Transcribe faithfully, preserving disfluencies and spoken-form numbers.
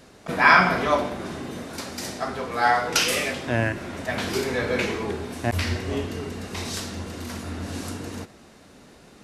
đám là vô năm chục lao thì dễ à chẳng cứ lên lên đủ